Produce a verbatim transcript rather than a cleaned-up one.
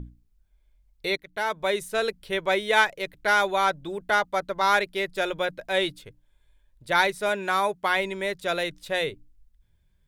एकटा बैसल खेबैआ एकटा वा दूटा पतवार के चलबैत अछि, जाहिसँ नाओ पानिमे चलैत छै।